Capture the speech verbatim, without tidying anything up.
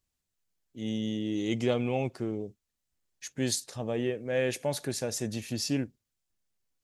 et également que je puisse travailler. Mais je pense que c'est assez difficile